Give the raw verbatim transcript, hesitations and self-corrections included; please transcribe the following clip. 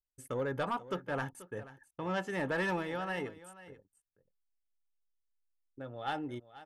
俺黙っとくからっつって、友達には誰にも言わないよっつって。でもアンディ